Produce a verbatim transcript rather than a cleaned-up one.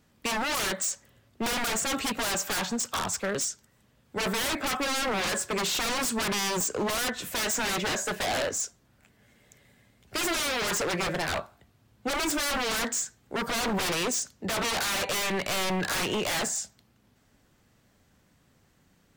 The awards, known by some people as Fashion's Oscars, were very popular awards because shows were these large, fancily dressed affairs. These are the awards that were given out. Women's Wear Awards were called Winnies, W I N N I E S.